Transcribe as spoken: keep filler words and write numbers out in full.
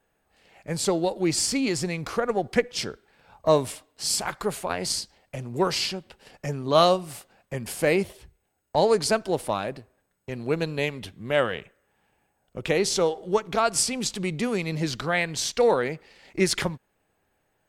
And so what we see is an incredible picture of sacrifice and worship and love and faith, all exemplified in women named Mary. Okay, so what God seems to be doing in his grand story is com-